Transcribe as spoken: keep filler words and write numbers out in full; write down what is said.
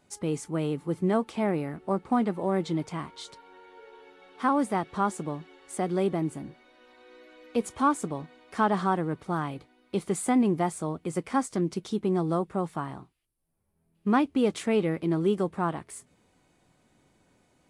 space wave with no carrier or point of origin attached. How is that possible? Said Lebenson. It's possible, Katahata replied, if the sending vessel is accustomed to keeping a low profile. Might be a trader in illegal products.